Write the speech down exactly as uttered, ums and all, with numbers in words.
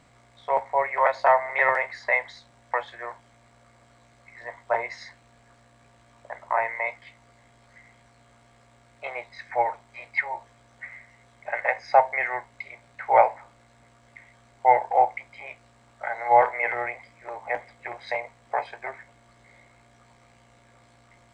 So for U S R mirroring, same procedure is in place, and I make init for D two and add submirror D twelve. For O P T and war mirroring, you have to do same procedure.